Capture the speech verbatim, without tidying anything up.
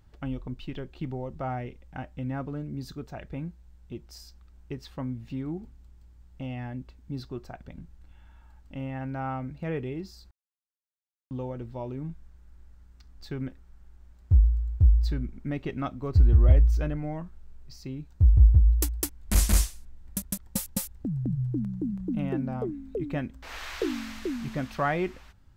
on your computer keyboard by uh, enabling musical typing. It's it's from View and Musical Typing, and um, here it is. Lower the volume to to make it not go to the reds anymore. You see, and um, you can you can try it